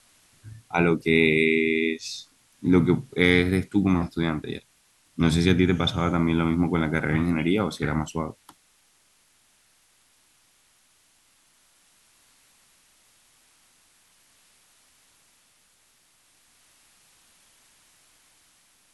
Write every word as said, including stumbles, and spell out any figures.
a lo que es lo que eres tú como estudiante ya. No sé si a ti te pasaba también lo mismo con la carrera de ingeniería o si era más suave.